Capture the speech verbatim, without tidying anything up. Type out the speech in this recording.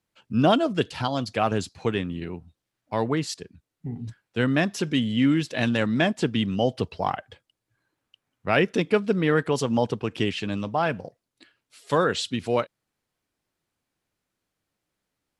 None of the talents God has put in you are wasted. Mm-hmm. They're meant to be used and they're meant to be multiplied, right? Think of the miracles of multiplication in the Bible. First, before